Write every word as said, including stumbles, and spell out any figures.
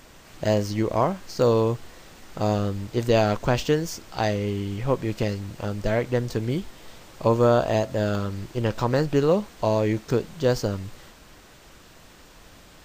as you are. So um, if there are questions, I hope you can um, direct them to me over at um, in the comments below, or you could just um,